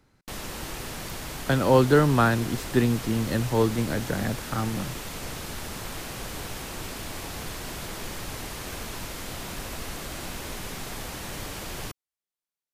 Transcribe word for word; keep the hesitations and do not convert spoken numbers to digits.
An older man is drinking and holding a giant hammer.